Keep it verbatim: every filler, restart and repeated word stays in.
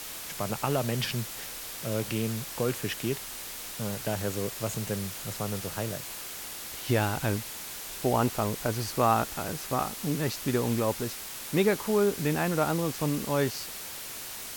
Spanne aller Menschen äh, gehen, Goldfisch geht. Äh, daher so, was sind denn, was waren denn so Highlights? Ja, also, wo anfangen? Also es war, es war echt wieder unglaublich. Mega cool, den einen oder anderen von euch